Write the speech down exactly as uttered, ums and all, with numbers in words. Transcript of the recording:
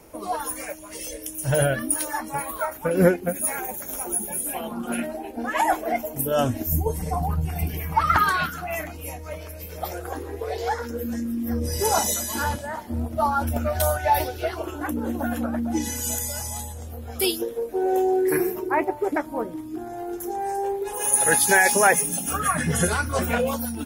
Да. А это кто такой? Ручная классика.